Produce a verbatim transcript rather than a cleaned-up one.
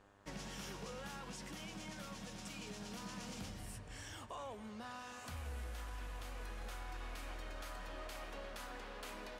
Well, I was clinging on for dear life. Oh my.